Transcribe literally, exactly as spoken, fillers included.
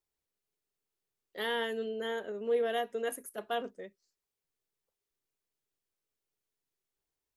Ah, una, muy barato, una sexta parte.